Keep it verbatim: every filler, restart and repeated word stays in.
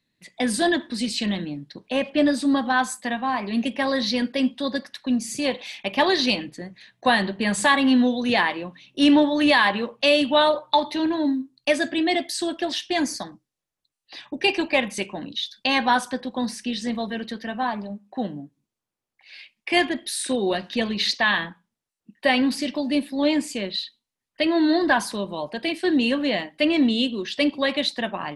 A zona de posicionamento é apenas uma base de trabalho em que aquela gente tem toda que te conhecer. Aquela gente, quando pensar em imobiliário, imobiliário é igual ao teu nome. És a primeira pessoa que eles pensam. O que é que eu quero dizer com isto? É a base para tu conseguires desenvolver o teu trabalho. Como? Cada pessoa que ali está tem um círculo de influências. Tem um mundo à sua volta, tem família, tem amigos, tem colegas de trabalho.